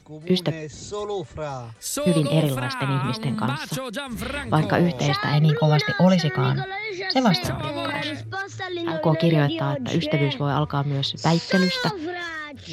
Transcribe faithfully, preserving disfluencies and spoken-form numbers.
ystävyys hyvin erilaisten ihmisten kanssa. Vaikka yhteistä ei niin kovasti olisikaan, se vasta on rikkaus. L K kirjoittaa, että ystävyys voi alkaa myös väittelystä